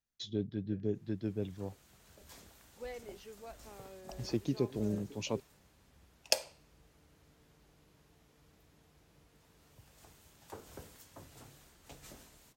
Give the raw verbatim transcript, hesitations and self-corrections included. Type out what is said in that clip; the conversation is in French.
de, de, de, de, de, de Belvoir. Ouais, mais je vois. Euh, c'est qui toi ton, ton chanteur?